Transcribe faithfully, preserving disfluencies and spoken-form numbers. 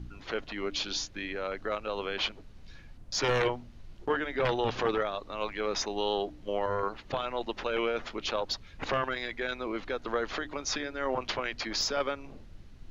fifty, which is the uh, ground elevation. So we're going to go a little further out. That'll give us a little more final to play with, which helps. Affirming again that we've got the right frequency in there, one twenty-two point seven.